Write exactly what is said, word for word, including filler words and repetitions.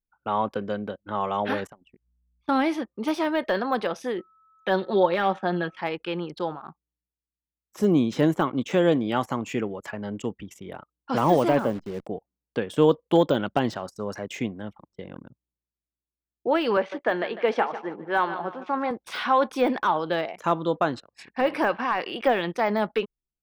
然后等等等，好，然后我也上去。什么意思？你在下面等那么久，是等我要升了才给你做吗？是你先上，你确认你要上去了，我才能做 P C R，哦，然后我再是这样。等结果。对，所以我多等了半小时，我才去你那个房间，有没有？我以为是等了一个小时，你知道吗？我这上面超煎熬的哎，差不多半小时。很可怕，一个人在那病